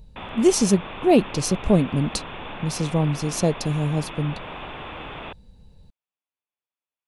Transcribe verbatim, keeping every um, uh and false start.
"This is a great disappointment," Missus Romsey said to her husband.